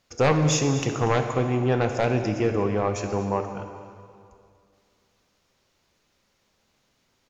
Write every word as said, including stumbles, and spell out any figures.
اقدام میشیم که کمک کنیم یه نفر دیگه رویاهاشو دنبال کنه.